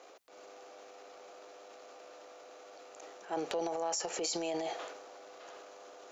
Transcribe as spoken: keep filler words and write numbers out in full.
Антон Власов «Измены».